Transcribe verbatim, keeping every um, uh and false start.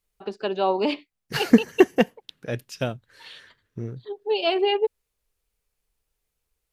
वापस कर जाओगे। अच्छा। हम्म। भाई ऐसे ऐसे